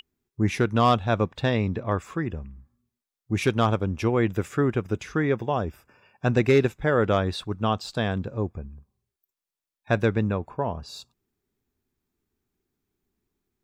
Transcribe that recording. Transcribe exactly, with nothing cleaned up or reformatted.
we should not have obtained our freedom. We should not have enjoyed the fruit of the tree of life, and the gate of paradise would not stand open, had there been no cross.